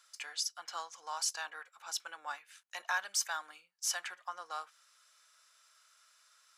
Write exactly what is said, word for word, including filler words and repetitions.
until the lost standard of husband and wife, and Adam's family centered on the love